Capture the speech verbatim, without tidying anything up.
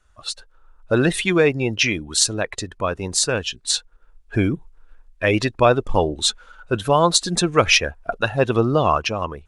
a Lithuanian Jew was selected by the insurgents, who, aided by the Poles, advanced into Russia at the head of a large army.